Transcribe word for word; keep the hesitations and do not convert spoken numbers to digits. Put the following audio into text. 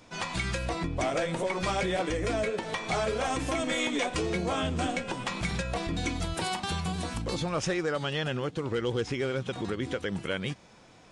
Para informar y alegrar a la familia cubana. Pero son las seis de la mañana en nuestro reloj. Sigue adelante tu revista tempranito.